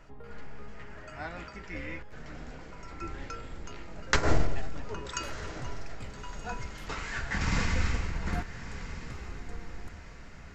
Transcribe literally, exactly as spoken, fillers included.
किती